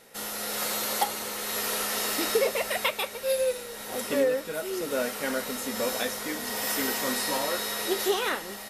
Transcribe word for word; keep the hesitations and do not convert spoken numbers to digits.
Okay. Can you lift it up so the camera can see both ice cubes? See which one's smaller? You can.